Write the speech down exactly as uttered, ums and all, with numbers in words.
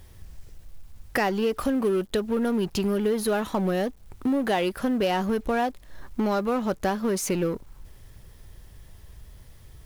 কালি এখন গুৰুত্বপূৰ্ণ মিটিঙলৈ যোৱাৰ সময়ত মোৰ গাড়ীখন বেয়া হৈ পৰাত মই বৰ হতাশ হৈছিলোঁ।